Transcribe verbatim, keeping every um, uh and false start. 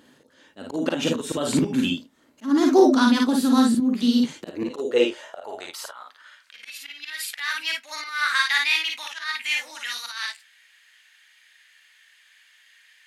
Tak koukáš, jako se vás nudlí. Já nekoukám, jako se vás nudlí. Tak nekoukej a koukej psát. Ty bys mi měl správně pomáhat a ne mi pořád vyhudovat.